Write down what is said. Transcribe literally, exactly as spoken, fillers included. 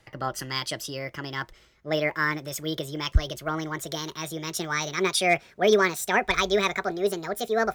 About some matchups here coming up later on this week as U M A C play gets rolling once again, as you mentioned, Wyatt. And I'm not sure where you want to start, but I do have a couple news and notes, if you will,